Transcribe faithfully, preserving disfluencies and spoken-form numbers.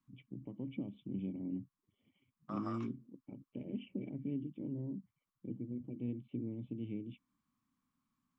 tipo, pacote osso no geral, né? Aham. E até, foi- acredite ou não, eu tive uma cadeira de segurança de redes